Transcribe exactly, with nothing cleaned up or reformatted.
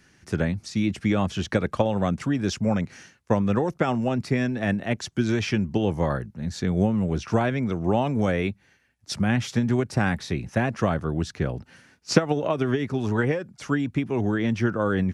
Today, C H P officers got a call around three this morning from the northbound one ten and Exposition Boulevard. They say a woman was driving the wrong way, smashed into a taxi. That driver was killed. Several other vehicles were hit. Three people who were injured are in